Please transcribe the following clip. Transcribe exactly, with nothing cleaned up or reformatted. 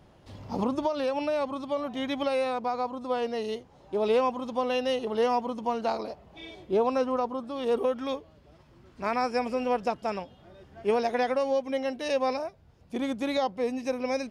అభివృద్ధి పనులు ఏమున్నాయి? అభివృద్ధి పనులు టీడీపీలో బాగా అభివృద్ధి అయినాయి. ఇవాళ ఏం అభివృద్ధి పనులు అయినాయి? ఇవాళ ఏం అభివృద్ధి పనులు జాగలే. ఏమున్నాయి చూడు అభివృద్ధి, ఏ రోడ్లు నానా సంవత్సరం పడి చేస్తాను. ఇవాళ ఎక్కడెక్కడో ఓపెనింగ్ అంటే ఇవాళ తిరిగి తిరిగి ఆ పెంచి చెరుకుల మీద